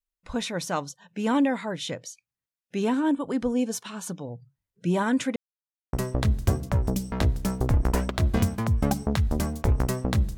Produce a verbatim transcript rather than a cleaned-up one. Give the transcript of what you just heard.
push ourselves beyond our hardships, beyond what we believe is possible, beyond tradition.